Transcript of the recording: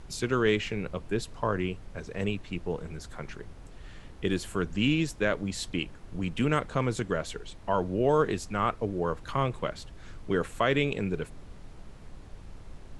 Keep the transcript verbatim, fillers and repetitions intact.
consideration of this party as any people in this country. It is for these that we speak. We do not come as aggressors. Our war is not a war of conquest. We are fighting in the defense